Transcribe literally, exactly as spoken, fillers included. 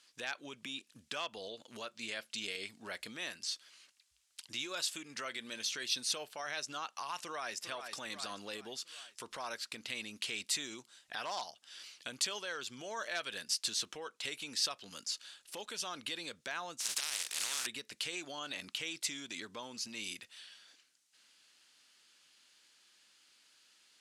That would be double what the F D A recommends. The U S Food and Drug Administration so far has not authorized health right, claims right, on labels right, right. for products containing K two at all. Until there is more evidence to support taking supplements, focus on getting a balanced diet in order to get the K one and K two that your bones need.